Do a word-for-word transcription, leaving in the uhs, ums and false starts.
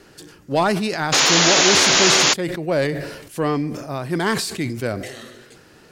why he asked them what we're supposed to take away from uh, him asking them.